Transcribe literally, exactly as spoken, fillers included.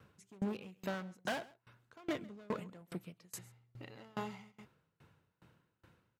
Give me a thumbs up, comment below, and don't forget to subscribe.